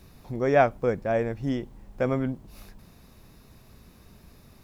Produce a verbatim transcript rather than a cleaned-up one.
ผมก็อยากเปิดใจนะพี่แต่มันเป็น